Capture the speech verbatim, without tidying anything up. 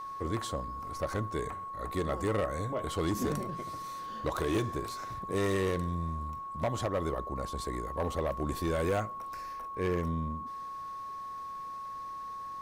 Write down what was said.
Los Dixon, esta gente, aquí en la tierra, ¿eh? Bueno. Eso dicen los creyentes. Eh, vamos a hablar de vacunas enseguida, vamos a la publicidad ya. Eh,